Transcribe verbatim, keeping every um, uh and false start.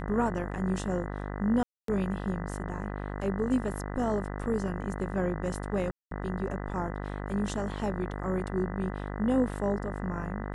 brother, and you shall not ruin him, said I. I believe a spell of prison is the very best way of keeping you apart, and you shall have it, or it will be no fault of mine.